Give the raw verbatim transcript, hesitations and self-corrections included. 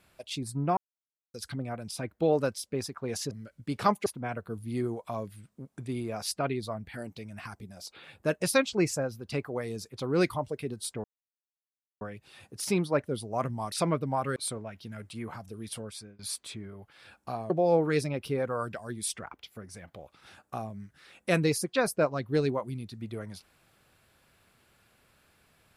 she's not that's coming out in Psych Bull that's basically a be comfortable systematic review of the uh, studies on parenting and happiness that essentially says the takeaway is it's a really complicated story. It seems like there's a lot of mod. Some of the moderate, so like, you know, do you have the resources to uh, raising a kid, or are you strapped, for example? Um, and they suggest that like really what we need to be doing is